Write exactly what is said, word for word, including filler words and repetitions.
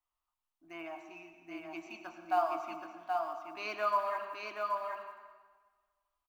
de así, de quiecito sentado, siempre sentado, siempre. Pero, pero,